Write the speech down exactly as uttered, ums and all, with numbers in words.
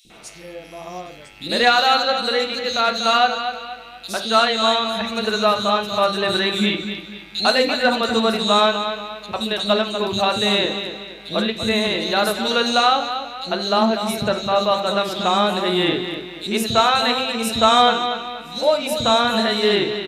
मेरे आला हज़रत बरेली के ताजदार अच्छा इमाम अहमद रज़ा खान फाज़िल बरेलवी अलैहि रहमत व रिज़वान अपने कलम को उठाते हैं और लिखते हैं, या रसूल अल्लाह, अल्लाह की सरताबा कदम शान है ये, इंसान नहीं इंसान वो इंसान है ये।